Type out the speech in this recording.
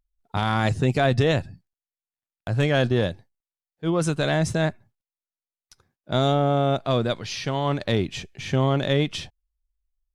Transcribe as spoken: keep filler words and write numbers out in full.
I think I did. I think I did. Who was it that asked that? Uh, oh, that was Sean H. Sean H.